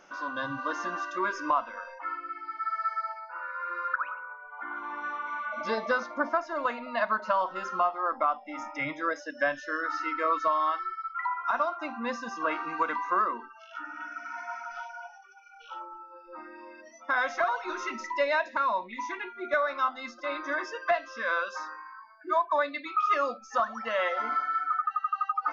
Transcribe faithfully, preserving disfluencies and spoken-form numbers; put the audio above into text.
gentleman listens to his mother. D does Professor Layton ever tell his mother about these dangerous adventures he goes on? I don't think Missus Layton would approve. Herschel, you should stay at home. You shouldn't be going on these dangerous adventures. You're going to be killed someday.